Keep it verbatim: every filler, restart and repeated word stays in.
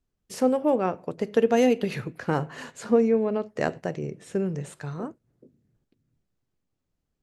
その方がこう手っ取り早いというか、そういうものってあったりするんですか？